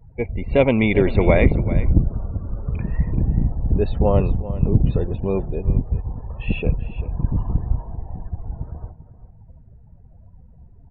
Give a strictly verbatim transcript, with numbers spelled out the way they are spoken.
fifty-seven meters away. This one, oops, I just moved it. Shit, shit.